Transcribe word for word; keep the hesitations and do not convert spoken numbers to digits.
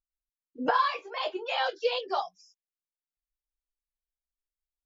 Let's make new jingles.